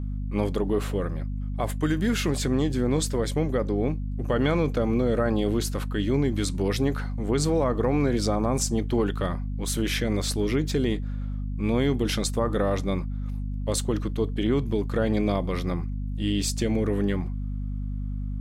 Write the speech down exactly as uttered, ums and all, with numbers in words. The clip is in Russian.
но в другой форме. А в полюбившемся мне девяносто восьмом году упомянутая мной ранее выставка «Юный безбожник» вызвала огромный резонанс не только у священнослужителей, но и у большинства граждан, поскольку тот период был крайне набожным и с тем уровнем